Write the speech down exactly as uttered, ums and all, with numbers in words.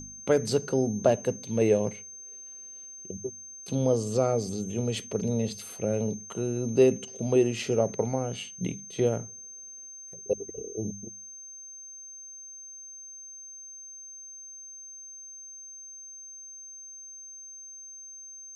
pedes aquele bucket maior, de umas asas e umas perninhas de frango que dê de comer e chorar por mais, digo-te já.